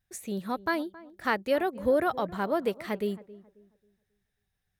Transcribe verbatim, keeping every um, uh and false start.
ସିଂହ ପାଇଁ ଖାଦ୍ୟର ଘୋର ଅଭାବ ଦେଖାଦେଇ